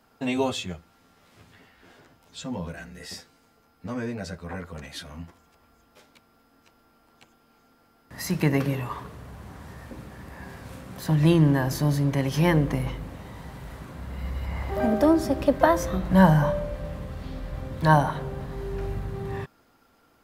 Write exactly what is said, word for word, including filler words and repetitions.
Negocio. Somos grandes. No me vengas a correr con eso. Sí que te quiero. Sos linda, sos inteligente. Entonces, ¿qué pasa? Nada. Nada.